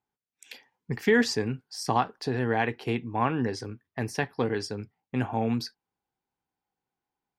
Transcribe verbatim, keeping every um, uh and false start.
Macpherson sought to eradicate modernism and secularism in homes